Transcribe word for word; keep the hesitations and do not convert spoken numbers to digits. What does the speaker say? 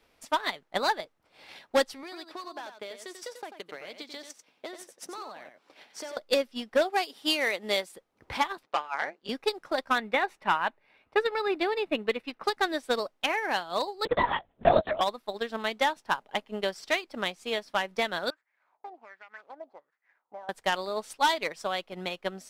It's five. I love it. What's really cool about this is just like the bridge, it just is smaller. So if you go right here in this path bar, you can click on desktop. It doesn't really do anything, but if you click on this little arrow, look at that. Those are all the folders on my desktop. I can go straight to my C S five demos, and here's all my images. Now it's got a little slider, so I can make them